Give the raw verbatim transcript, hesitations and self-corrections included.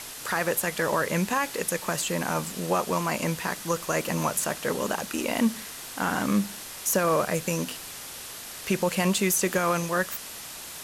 private sector or impact. It's a question of what will my impact look like and what sector will that be in. Um, so I think people can choose to go and work